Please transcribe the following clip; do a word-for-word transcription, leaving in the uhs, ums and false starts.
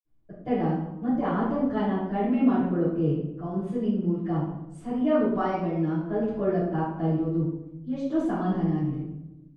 ಒತ್ತಡ ಮತ್ತೆ ಆತಂಕನ ಕಡ್ಮೆ ಮಾಡ್ಕೊಳೋಕೆ ಕೌನ್ಸೆಲಿಂಗ್ ಮೂಲ್ಕ ಸರ್ಯಾದ್ ಉಪಾಯಗಳ್ನ ಕಲ್ತ್ಕೊಳ್ಳೋಕ್ಕಾಗ್ತಾ ಇರೋದು ಎಷ್ಟೋ ಸಮಾಧಾನ ಆಗಿದೆ.